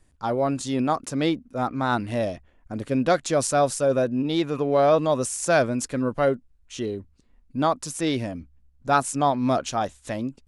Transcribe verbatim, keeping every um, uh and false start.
I want you not to meet that man here, and to conduct yourself so that neither the world nor the servants can reproach you. Not to see him. That's not much, I think.